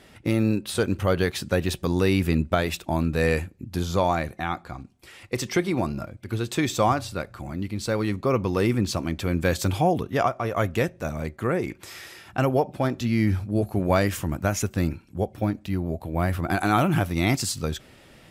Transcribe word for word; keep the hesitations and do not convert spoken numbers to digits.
in certain projects that they just believe in based on their desired outcome. It's a tricky one though, because there's two sides to that coin. You can say, well, you've got to believe in something to invest and hold it. Yeah, I, I get that. I agree. And at what point do you walk away from it? That's the thing. What point do you walk away from it? And, and I don't have the answers to those